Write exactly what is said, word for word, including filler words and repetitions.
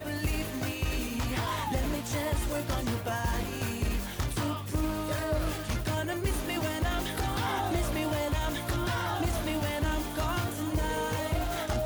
Believe me, let me just work on your body to prove you're gonna miss me when I'm gone. Miss me when I'm gone. Miss me when I'm gone tonight. I'm